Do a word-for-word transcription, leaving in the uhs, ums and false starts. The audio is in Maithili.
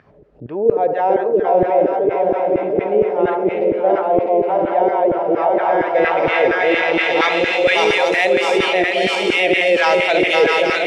दू हजार चौबीस में सिम्फनी ऑर्केस्ट्रा हम Mumbai N C P A में राखल